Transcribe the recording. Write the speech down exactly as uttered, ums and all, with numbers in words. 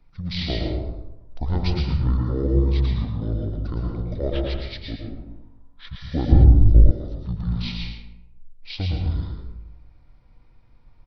He was sorry, perhaps even made all mystery of love mechanical cautiousness, but she fled out of thought with Ulysses. Someday,